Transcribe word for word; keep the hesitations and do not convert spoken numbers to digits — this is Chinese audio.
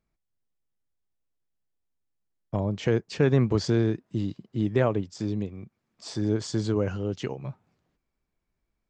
哦，确确定不是以以料理之名，食食之为喝酒吗？